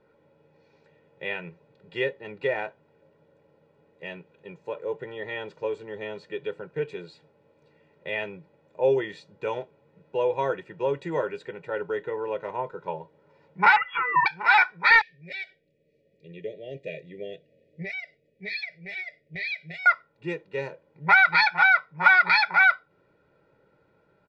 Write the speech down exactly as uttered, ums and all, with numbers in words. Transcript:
And git and gat, and infl- opening your hands, closing your hands to get different pitches. And always don't blow hard. If you blow too hard, it's going to try to break over like a honker call. And you don't want that. You want git, gat.